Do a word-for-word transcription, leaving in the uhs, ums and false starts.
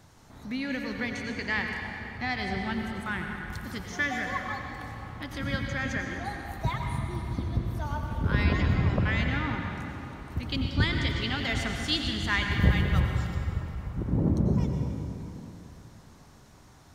Beautiful bridge, look at that. That is a wonderful find. It's a treasure. That's a real treasure. I know, I know. We can plant it. You know, there's some seeds inside the pine bones.